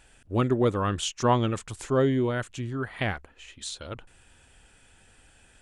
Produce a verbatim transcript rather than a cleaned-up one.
"Wonder whether I'm strong enough to throw you after your hat," she said.